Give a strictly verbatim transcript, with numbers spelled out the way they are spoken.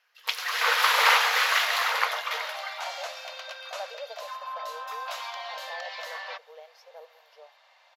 A la vida d'aquesta faena, marcada per la turbulència del Montsó.